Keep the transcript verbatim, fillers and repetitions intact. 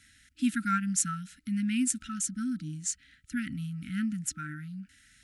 He forgot himself in the maze of possibilities, threatening and inspiring.